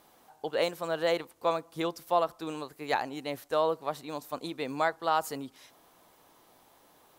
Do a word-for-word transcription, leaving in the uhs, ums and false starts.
Op de een of andere reden kwam ik heel toevallig toen, omdat ik ja, aan iedereen vertelde, was er iemand van eBay Marktplaats en die